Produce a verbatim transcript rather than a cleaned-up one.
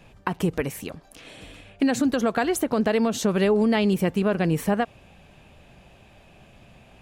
¿A qué precio? En Asuntos Locales te contaremos sobre una iniciativa organizada